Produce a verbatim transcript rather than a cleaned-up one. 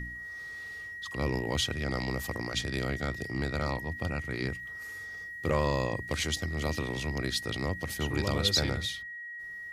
Esclar, algú seria anar a una farmàcia i dir, oiga, me darà algo para reír. Però per això estem nosaltres, els humoristes, no? Per fer oblidar les penes.